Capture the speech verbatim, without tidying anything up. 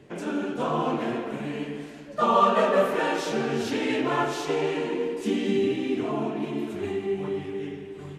Dans le pré, dans l'herbe fraîche, j'ai marché,